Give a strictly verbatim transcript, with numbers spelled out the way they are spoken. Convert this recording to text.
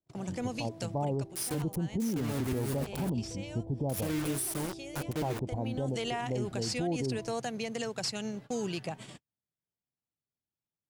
como los que hemos visto por encapuchados adentro del liceo, en términos de la educación y sobre todo también de la educación pública.